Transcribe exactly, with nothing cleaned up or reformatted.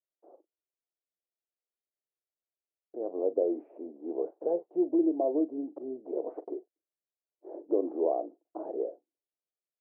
Преобладающей его страстью были молоденькие девушки. Дон Жуан, ария.